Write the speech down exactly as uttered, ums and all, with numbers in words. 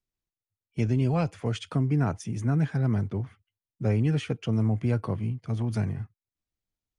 Jedynie łatwość kombinacji znanych elementów daje niedoświadczonemu pijakowi to złudzenie.